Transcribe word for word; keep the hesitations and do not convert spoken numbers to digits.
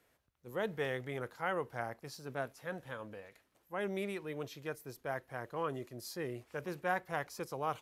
The red bag being a Chiropack, this is about a ten pound bag. Right immediately when she gets this backpack on, you can see that this backpack sits a lot